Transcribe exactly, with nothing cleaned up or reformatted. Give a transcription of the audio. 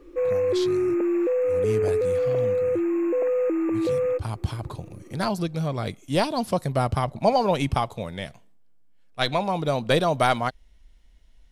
on machine. When everybody get hungry, we can pop popcorn. And I was looking at her like, yeah, I don't fucking buy popcorn. My mama don't eat popcorn now. Like my mama don't, they don't buy my